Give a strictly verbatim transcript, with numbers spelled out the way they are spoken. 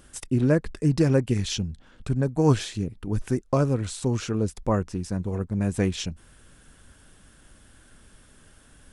elect a delegation to negotiate with the other socialist parties and organizations.